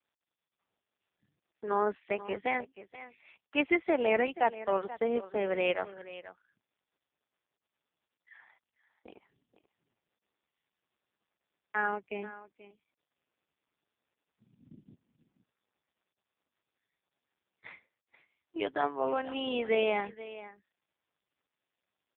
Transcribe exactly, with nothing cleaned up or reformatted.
No sé qué sea. ¿Qué se celebra el catorce de febrero? Sí. Ah, ok. Yo tampoco ni idea.